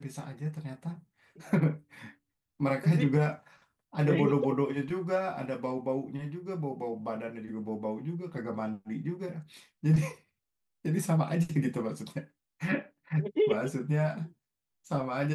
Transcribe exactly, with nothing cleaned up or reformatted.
bisa aja ternyata. Mereka juga ada bodoh-bodohnya juga, ada bau-baunya juga, bau-bau badannya juga bau-bau juga, kagak mandi juga. Jadi jadi sama aja gitu maksudnya. Maksudnya sama aja